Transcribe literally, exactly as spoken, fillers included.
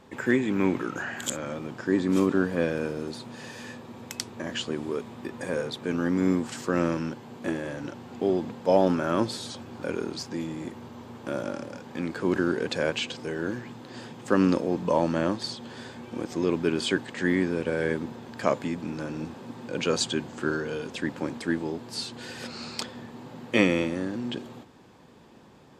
Crazy motor. Uh, the crazy motor has actually what it has been removed from an old ball mouse. That is the uh, encoder attached there from the old ball mouse, with a little bit of circuitry that I copied and then adjusted for uh, three point three volts. And